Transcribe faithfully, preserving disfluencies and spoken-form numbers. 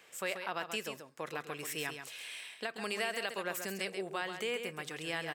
fue abatido por la policía. La comunidad de la población de Uvalde, de mayoría